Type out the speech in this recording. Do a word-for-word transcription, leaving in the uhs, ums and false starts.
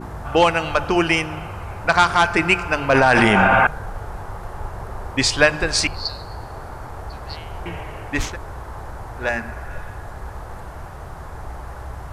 bonang matulin, nakakatinik ng malalim. This Lenten season, this land